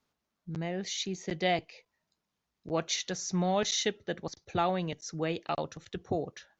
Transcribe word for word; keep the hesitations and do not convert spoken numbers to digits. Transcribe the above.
Melchizedek watched a small ship that was plowing its way out of the port.